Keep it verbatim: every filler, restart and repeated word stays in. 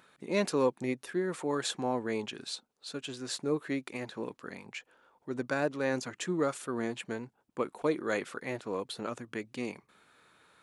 The antelope need three or four small ranges, such as the Snow Creek Antelope Range, where the badlands are too rough for ranchmen, but quite right for antelopes and other big game.